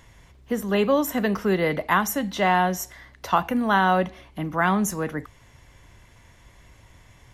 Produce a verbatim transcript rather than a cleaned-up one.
His labels have included Acid Jazz, Talkin' Loud, and Brownswood Recordings.